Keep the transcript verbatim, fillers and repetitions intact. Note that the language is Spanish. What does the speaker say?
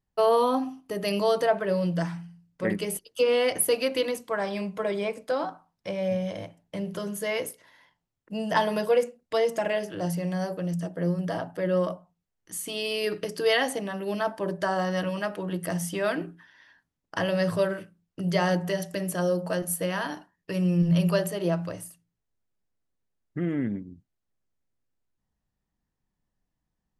Yo te tengo otra pregunta, Ven, porque sé que, sé que tienes por ahí un proyecto, eh, entonces mm, a lo mejor es- puede estar relacionado con esta pregunta, pero si estuvieras en alguna portada de alguna publicación, a lo mejor ya te has pensado cuál sea, en, en cuál sería, pues. hmm,